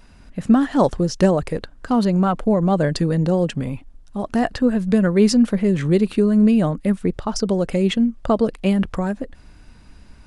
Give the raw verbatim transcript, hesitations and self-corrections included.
If my health was delicate, causing my poor mother to indulge me, ought that to have been a reason for his ridiculing me on every possible occasion, public and private?